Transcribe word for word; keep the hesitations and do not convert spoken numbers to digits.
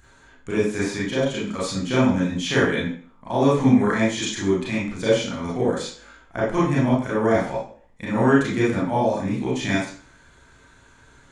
but at the suggestion of some gentlemen in Sheridan, all of whom were anxious to obtain possession of the horse, I put him up at a raffle, in order to give them all an equal chance